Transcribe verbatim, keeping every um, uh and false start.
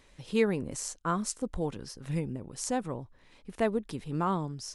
Hearing this, asked the porters, of whom there were several, if they would give him alms.